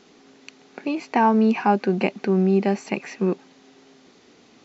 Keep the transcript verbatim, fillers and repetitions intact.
please tell me how to get to Middlesex Road